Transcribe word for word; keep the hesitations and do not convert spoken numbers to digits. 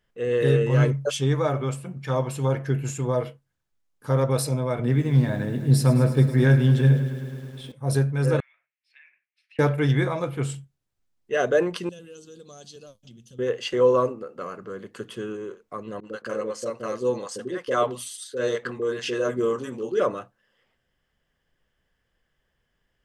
Ee, E, Yani bunun şeyi var dostum, kabusu var, kötüsü var, karabasanı var. Ne bileyim yani. İnsanlar pek rüya deyince haz etmezler. evet. Tiyatro gibi anlatıyorsun. Ya benimkiler biraz böyle macera gibi. Tabii şey olan da var, böyle kötü anlamda karabasan tarzı olmasa bile kabusa yakın böyle şeyler gördüğüm de oluyor ama